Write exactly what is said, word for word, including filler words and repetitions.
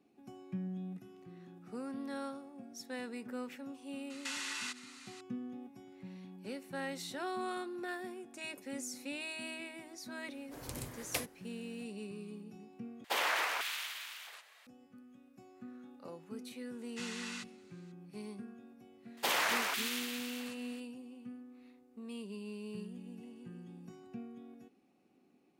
Who knows where we go from here? If I show all my deepest fears, would you disappear? Or would you leave in to be me?